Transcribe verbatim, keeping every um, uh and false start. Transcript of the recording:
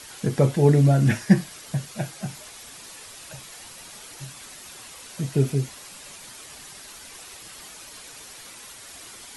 Mais pas pour le mal. Tout à fait.